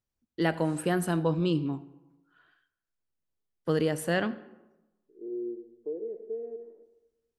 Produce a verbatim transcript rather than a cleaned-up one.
La confianza en vos mismo. ¿Podría ser? Eh, podría ser.